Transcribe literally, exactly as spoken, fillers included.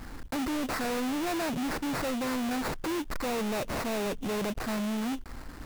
Dear Charlie, you will not miss me so very much. Please go, let Charlotte wait upon me.